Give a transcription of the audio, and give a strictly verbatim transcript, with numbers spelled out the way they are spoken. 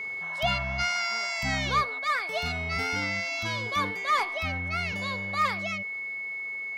Bombay! Bombay! Bombay!